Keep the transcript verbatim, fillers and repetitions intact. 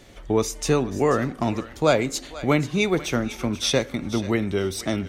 was still warm on the plate when he returned from checking the windows and